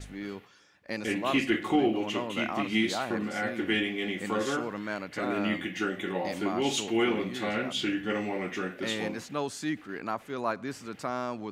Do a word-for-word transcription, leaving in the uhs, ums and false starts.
View. And, and keep it cool, which will keep the yeast from activating any further, and then you could drink it off. It will spoil in time, so you're going to want to drink this one. And it's no secret, and I feel like this is a time where